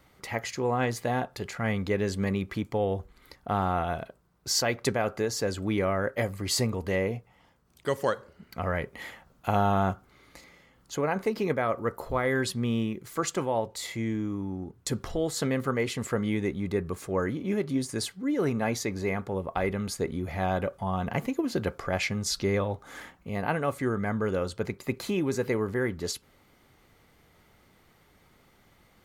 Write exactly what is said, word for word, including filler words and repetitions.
textualize that to try and get as many people uh, psyched about this as we are every single day? Go for it. All right. Uh, so what I'm thinking about requires me, first of all, to to pull some information from you that you did before. You, you had used this really nice example of items that you had on, I think it was a depression scale. And I don't know if you remember those, but the, the key was that they were very dis.